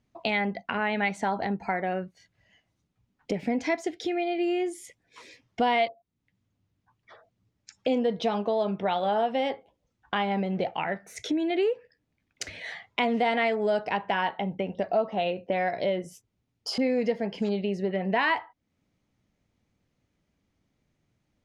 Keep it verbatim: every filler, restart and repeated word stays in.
And I myself am part of different types of communities, but in the jungle umbrella of it, I am in the arts community. And then I look at that and think that, okay, there is two different communities within that.